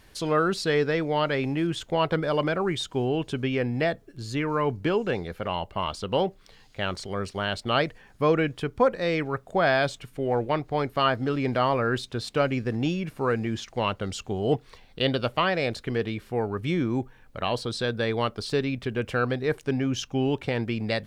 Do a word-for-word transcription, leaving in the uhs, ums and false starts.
Councilors say they want a new Squantum Elementary School to be a net zero building, if at all possible. Councilors last night voted to put a request for one point five million dollars to study the need for a new Squantum school into the Finance Committee for review, but also said they want the city to determine if the new school can be net